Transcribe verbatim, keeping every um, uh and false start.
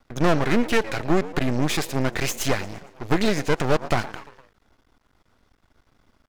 В дневном рынке торгуют преимущественно крестьяне. Выглядит это вот так.